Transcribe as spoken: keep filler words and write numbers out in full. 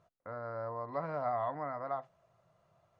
أه والله يا عمر، انا بلعب